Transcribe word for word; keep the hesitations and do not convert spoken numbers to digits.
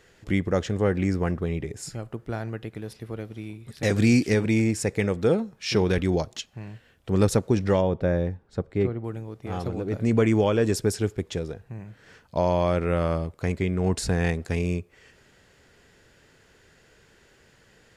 pre-production for at least one hundred twenty days. You have to plan meticulously for every every every second of the show that you watch. Hmm. तो मतलब सब कुछ draw होता है, सबके storyboarding होती है, सब मतलब इतनी बड़ी वॉल है जिसपे सिर्फ पिक्चर्स हैं hmm. और uh, कहीं कहीं नोट्स हैं, कहीं